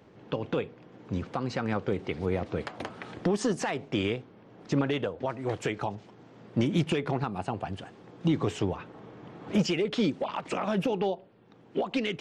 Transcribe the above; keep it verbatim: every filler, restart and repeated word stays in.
都对，你方向要对，点位要对，不是再跌，这么累的，哇，又追空，你一追空，它马上反转，你个输啊！一起来去，哇，转换做多，我给你。